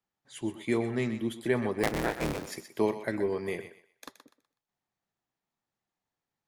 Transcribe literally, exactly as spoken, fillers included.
Surgió una industria moderna en el sector algodonero.